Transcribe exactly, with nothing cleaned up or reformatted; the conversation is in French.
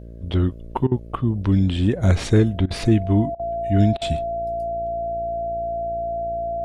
de Kokubunji à celle de Seibu Yunchi.